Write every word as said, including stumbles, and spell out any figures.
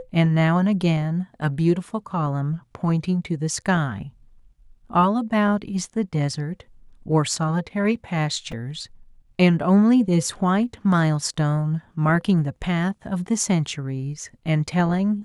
and now and again a beautiful column pointing to the sky. All about is the desert or solitary pastures, and only this white milestone marking the path of the centuries and telling